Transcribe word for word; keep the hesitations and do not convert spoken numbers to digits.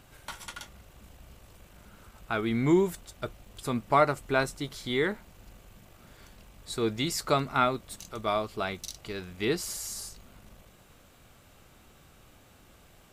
I removed a, some part of plastic here. So these come out about like uh, this.